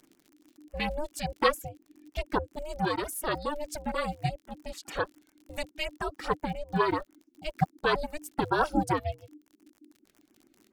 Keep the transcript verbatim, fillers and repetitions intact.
ਮੈਨੂੰ ਚਿੰਤਾ ਸੀ ਕਿ ਕੰਪਨੀ ਦੁਆਰਾ ਸਾਲਾਂ ਵਿੱਚ ਬਣਾਈ ਗਈ ਪ੍ਰਤਿਸ਼ਠਾ ਵਿੱਤੀ ਧੋਖਾਧੜੀ ਦੁਆਰਾ ਇੱਕ ਪਲ ਵਿੱਚ ਤਬਾਹ ਹੋ ਜਾਵੇਗੀ।